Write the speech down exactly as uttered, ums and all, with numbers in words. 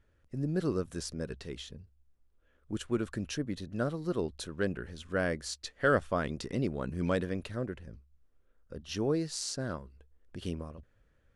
In the middle of this meditation, which would have contributed not a little to render his rags terrifying to anyone who might have encountered him, a joyous sound became audible.